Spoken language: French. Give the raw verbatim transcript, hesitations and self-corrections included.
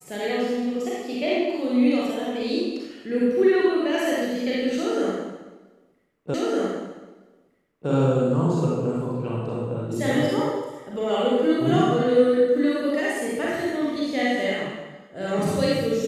C'est un mélange de concept qui est quand même connu dans certains pays. Le poulet au coca, ça te dit quelque chose? Euh, chose euh, non, c'est la première fois que j'entends parler. Sérieusement? Bon, alors le poulet au coca, c'est pas très compliqué à faire. Euh, en soi, il faut